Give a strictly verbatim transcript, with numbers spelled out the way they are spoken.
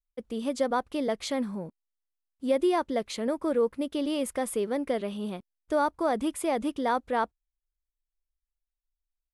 सकती है जब आपके लक्षण हों। यदि आप लक्षणों को रोकने के लिए इसका सेवन कर रहे हैं तो आपको अधिक से अधिक लाभ प्राप्त